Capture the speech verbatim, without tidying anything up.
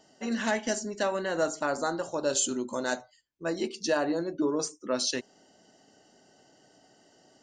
این هر کس می‌تواند از فرزند خودش شروع کند و یک جریان درست را شکل